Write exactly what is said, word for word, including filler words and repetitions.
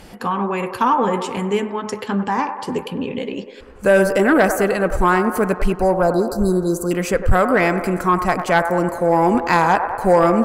gone away to college and then want to come back to the community. Those interested in applying for the People Ready Communities Leadership Program can contact Jacqueline Corum at corum